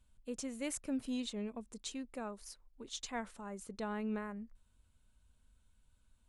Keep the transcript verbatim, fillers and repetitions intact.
It is this confusion of the two gulfs which terrifies the dying man.